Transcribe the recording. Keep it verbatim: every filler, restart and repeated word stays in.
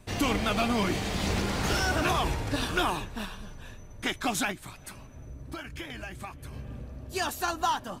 Torna da noi! No! No! Che cosa hai fatto? Perché l'hai fatto? Ti ho salvato!